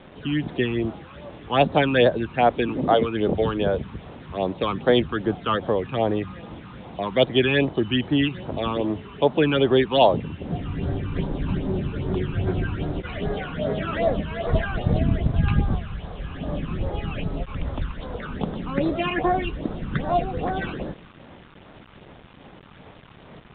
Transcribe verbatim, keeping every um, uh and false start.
huge game. Last time they, this happened, I wasn't even born yet, um, so I'm praying for a good start for Ohtani. Uh, about to get in for B P. Um, hopefully another great vlog. Oh, you gotta hurry!